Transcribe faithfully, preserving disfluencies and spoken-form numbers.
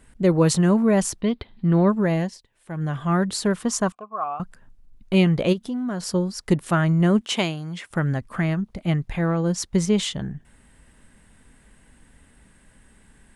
There was no respite nor rest from the hard surface of the rock, and aching muscles could find no change from the cramped and perilous position.